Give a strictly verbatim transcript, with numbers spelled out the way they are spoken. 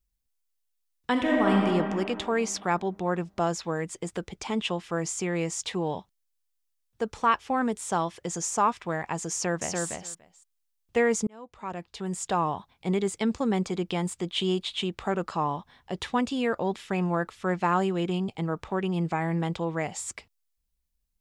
Underlying the obligatory Scrabble board of buzzwords is the potential for a serious tool. The platform itself is a software as a service. service. There is no product to install, and it is implemented against the G H G protocol, a twenty-year-old framework for evaluating and reporting environmental risk.